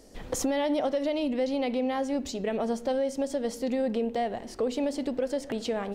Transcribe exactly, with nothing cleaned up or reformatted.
Jsme na dně otevřených dveří na gymnáziu Příbram a zastavili jsme se ve studiu Gym T V. Zkoušíme si tu proces klíčování.